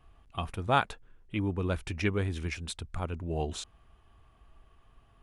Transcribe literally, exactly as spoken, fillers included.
After that, he will be left to gibber his visions to padded walls.